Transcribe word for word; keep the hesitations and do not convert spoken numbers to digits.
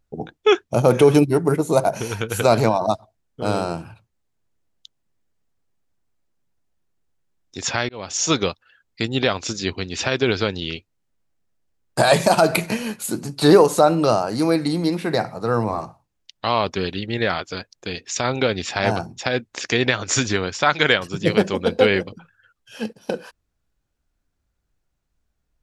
呃，周星驰不是四大四大天王啊。嗯，嗯，你猜一个吧，四个，给你两次机会，你猜对了算你赢。哎呀，给是只有三个，因为黎明是俩字儿嘛。啊，对，黎明俩字，对，三个你猜吧，嗯，猜给你两次机会，三个两次机会总能对吧？